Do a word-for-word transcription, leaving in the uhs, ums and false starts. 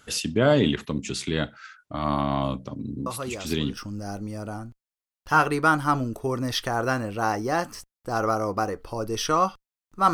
себя или в том числе там, с точки зрения... تقریبا همون کرنش کردن رعیت در برابر پادشاه و